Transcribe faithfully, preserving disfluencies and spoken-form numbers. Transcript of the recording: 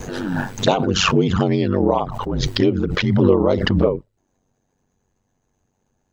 That was Sweet Honey in the Rock, was Give the People the Right to Vote.